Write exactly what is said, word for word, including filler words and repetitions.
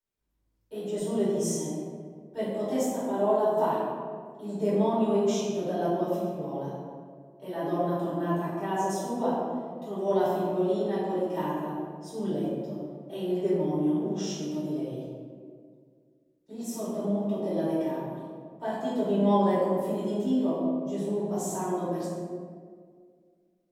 E Gesù le disse: per cotesta parola va, il demonio è uscito dalla tua figliuola. E la donna, tornata a casa sua, trovò la figliuolina coricata sul letto e il demonio uscito di lei. Il sordomuto della Decapoli. Partito di nuovo dai confini di Tiro, Gesù, passando per